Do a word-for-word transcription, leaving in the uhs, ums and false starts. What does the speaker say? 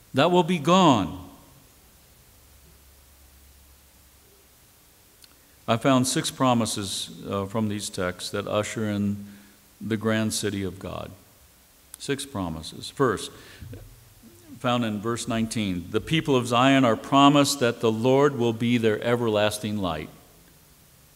that will be gone. I found six promises uh, from these texts that usher in the grand city of God. Six promises. First, found in verse nineteen, the people of Zion are promised that the Lord will be their everlasting light.